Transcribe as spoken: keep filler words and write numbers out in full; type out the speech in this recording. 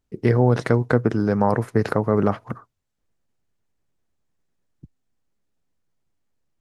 ايه هو الكوكب اللي معروف به الكوكب الأحمر؟